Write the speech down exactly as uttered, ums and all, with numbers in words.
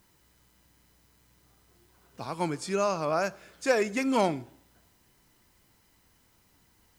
打過咪知咯，係咪？即係英雄